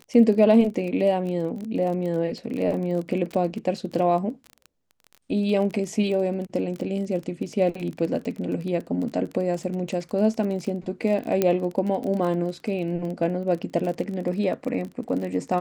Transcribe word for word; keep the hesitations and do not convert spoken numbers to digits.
Siento que a la gente le da miedo, le da miedo eso, le da miedo que le pueda quitar su trabajo. Y aunque sí, obviamente la inteligencia artificial y pues la tecnología como tal puede hacer muchas cosas, también siento que hay algo como humanos que nunca nos va a quitar la tecnología. Por ejemplo, cuando yo estaba